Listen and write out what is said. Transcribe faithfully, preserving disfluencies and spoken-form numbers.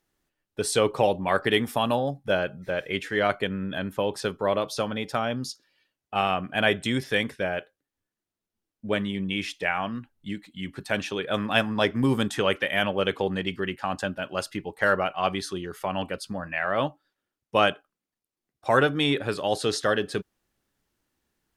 the so-called marketing funnel that that Atrioc and, and folks have brought up so many times. Um, and I do think that when you niche down, you you potentially and, and like move into like the analytical nitty gritty content that less people care about. Obviously, your funnel gets more narrow, but part of me has also started to